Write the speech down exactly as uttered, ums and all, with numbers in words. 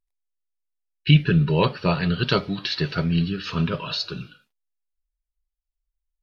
Piepenburg war ein Rittergut der Familie von der Osten.